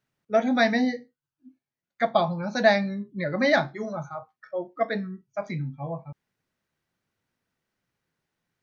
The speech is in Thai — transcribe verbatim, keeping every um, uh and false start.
แล้วทำไมไม่กระเป๋าของนักแสดงเนี่ยก็ไม่อยากยุ่งอะครับเขาก็เป็นทรัพย์สินของเขาอะครับ